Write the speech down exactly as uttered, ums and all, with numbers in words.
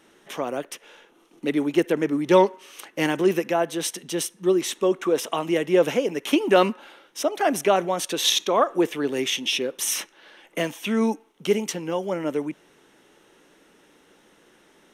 product. Maybe we get there, maybe we don't. And I believe that God just, just really spoke to us on the idea of, hey, in the kingdom, sometimes God wants to start with relationships, and through getting to know one another, we